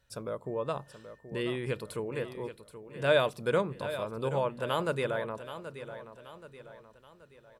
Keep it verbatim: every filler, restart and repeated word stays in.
sen börjar koda. Det är ju helt otroligt. Och det har jag alltid berömt dem för. Men då har den andra delägarna